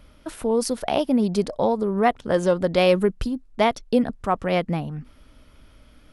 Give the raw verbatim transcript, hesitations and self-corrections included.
The force of agony did all the rattlers of the day repeat that inappropriate name.